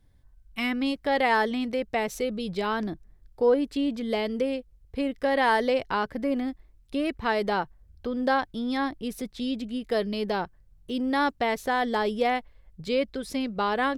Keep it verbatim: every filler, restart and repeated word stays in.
ऐह्में घरै आह्‌लें दे पैसे बी जान कोई चीज लैंदे फिर घरै आह्‌ले आखदे न केह् फायदा तुं'दा इ'यां इस चीज गी करने दा इन्ना पैसा लाइयै जे तुसें बारां